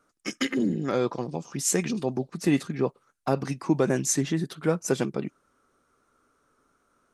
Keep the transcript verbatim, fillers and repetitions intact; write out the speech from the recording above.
Euh, quand j'entends fruits secs, j'entends beaucoup, tu sais, les trucs genre abricots, bananes séchées, ces trucs-là. Ça, j'aime pas du tout.